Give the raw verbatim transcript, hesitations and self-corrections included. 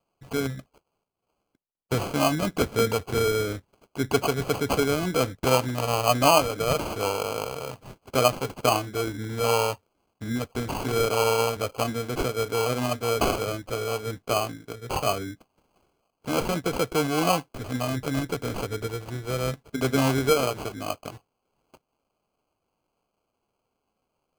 personalmente credo che se questa situazione del ritorno a noi adesso sta aspettando il il pensiero da quando invece vedere una delle vent'anni, sai? Sono sempre stato uno che fondamentalmente pensa che deve vivere, che dobbiamo vivere la giornata.